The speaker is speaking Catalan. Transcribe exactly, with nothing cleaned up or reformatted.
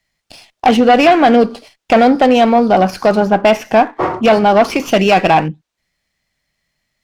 Ajudaria el menut, que no entenia molt de les coses de pesca, i el negoci seria gran.